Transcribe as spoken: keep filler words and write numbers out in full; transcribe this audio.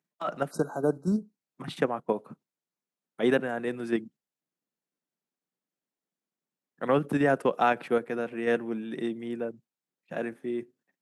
آه، نفس الحاجات دي ماشية مع كوكا، بعيدا عن انه زنج. انا قلت دي هتوقعك شوية كده، الريال والاي ميلان، مش عارف ايه.